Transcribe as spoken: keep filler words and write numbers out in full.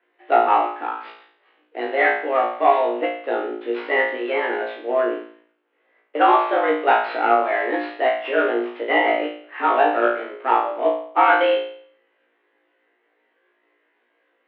the Holocaust, and therefore fall victim to Santayana's warning. It also reflects our awareness that Germans today, however improbable, are the